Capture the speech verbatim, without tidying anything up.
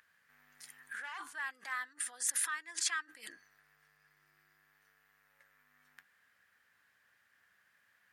Rob Van Dam was the final champion.